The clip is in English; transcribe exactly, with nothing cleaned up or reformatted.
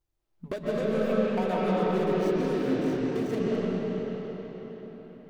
But the living on a living experience isn't